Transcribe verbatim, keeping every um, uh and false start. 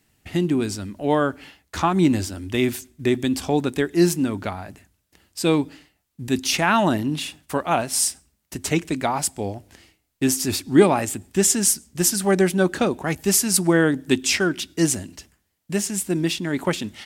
Hinduism or communism. They've, they've been told that there is no God. So the challenge for us to take the gospel is to realize that this is, this is where there's no Coke, right? This is where the church isn't. This is the missionary question.